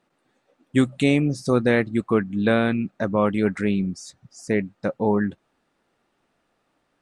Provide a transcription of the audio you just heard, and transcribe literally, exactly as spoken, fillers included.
"You came so that you could learn about your dreams," said the old